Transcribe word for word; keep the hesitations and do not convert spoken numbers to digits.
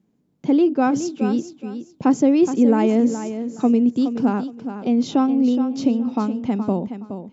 Telegraph Street, Pasir Ris Elias Community Club, and Shuang Lin Cheng Huang Temple.